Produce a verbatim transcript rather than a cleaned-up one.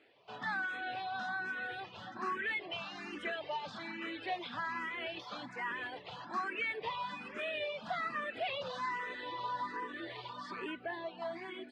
无论你这话是真还是假，我愿陪你到天涯。谁把爱